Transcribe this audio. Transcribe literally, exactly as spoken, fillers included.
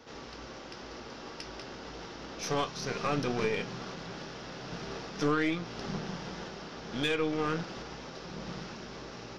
trunks and underwear. Three, middle one,